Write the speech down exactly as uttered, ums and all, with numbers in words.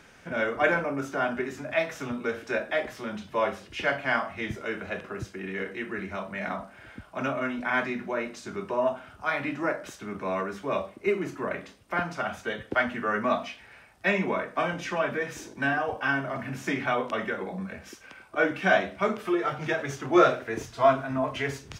You know, I don't understand, but it's an excellent lifter, excellent advice. Check out his overhead press video, it really helped me out. I not only added weight to the bar, I added reps to the bar as well. It was great, fantastic, thank you very much. Anyway, I'm going to try this now and I'm going to see how I go on this. Okay, hopefully I can get this to work this time and not just